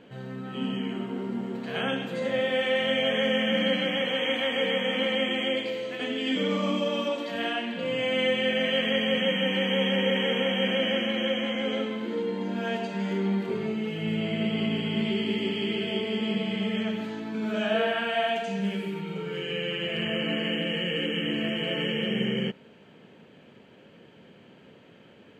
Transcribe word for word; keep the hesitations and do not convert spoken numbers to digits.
You can take and you can give. Let him be, let him live.